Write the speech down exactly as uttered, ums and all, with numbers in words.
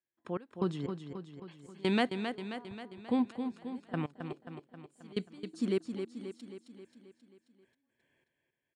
pour le produire. Les maths, les maths, les maths, les maths, compte, compte, compte, qu'il est, qu'il est, qu'il est, qu'il est, qu'il est, qu'il est, qu'il est, qu'il est, qu'il est,